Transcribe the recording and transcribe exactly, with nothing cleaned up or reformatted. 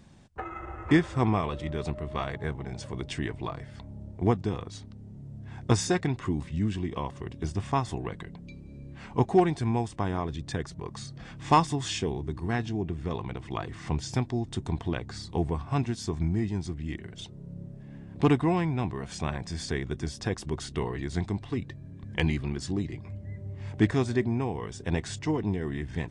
If homology doesn't provide evidence for the tree of life, what does? A second proof usually offered is the fossil record. According to most biology textbooks, fossils show the gradual development of life from simple to complex over hundreds of millions of years. But a growing number of scientists say that this textbook story is incomplete and even misleading, because it ignores an extraordinary event